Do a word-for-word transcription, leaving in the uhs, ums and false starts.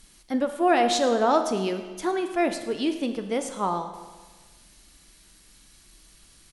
And before I show it all to you, tell me first what you think of this hall.